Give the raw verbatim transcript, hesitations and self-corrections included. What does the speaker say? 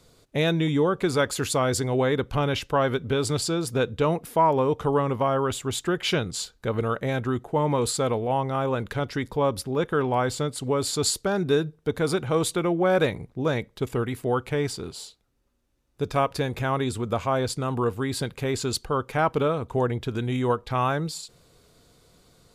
And New York is exercising a way to punish private businesses that don't follow coronavirus restrictions. Governor Andrew Cuomo said a Long Island Country Club's liquor license was suspended because it hosted a wedding linked to thirty-four cases. The top ten counties with the highest number of recent cases per capita, according to the New York Times.